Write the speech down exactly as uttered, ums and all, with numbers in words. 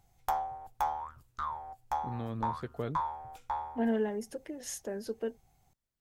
No, no sé cuál. Bueno, la he visto que está súper